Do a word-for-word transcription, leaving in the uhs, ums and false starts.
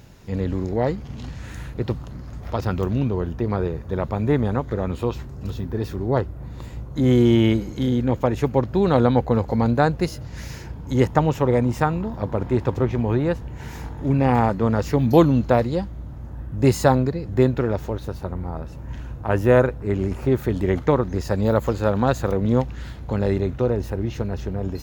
en el Uruguay. Esto pasa en todo el mundo, el tema de, de la pandemia, ¿no? Pero a nosotros nos interesa Uruguay. Y, y nos pareció oportuno, hablamos con los comandantes y estamos organizando, a partir de estos próximos días, una donación voluntaria de sangre dentro de las Fuerzas Armadas. Ayer el jefe, el director de Sanidad de las Fuerzas Armadas se reunió con la directora del Servicio Nacional de